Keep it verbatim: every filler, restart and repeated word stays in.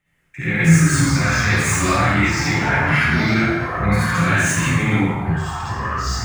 Der nächste Zug nach Wetzlar geht in eine Stunde und dreißig Minuten.